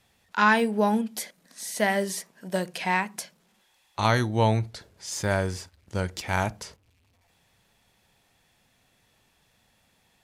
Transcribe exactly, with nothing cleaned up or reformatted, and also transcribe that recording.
I won't, says the cat. I won't, says the cat.